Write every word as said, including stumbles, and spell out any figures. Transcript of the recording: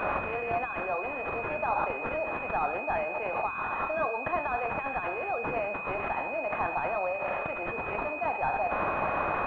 人员呢有意直接到北京去找领导人对话。那么我们看到在香港也有一些人持反面的看法，认为这只是学生代表在。